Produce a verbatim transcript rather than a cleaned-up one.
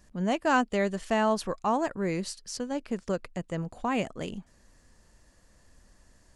When they got there, the fowls were all at roost, so they could look at them quietly.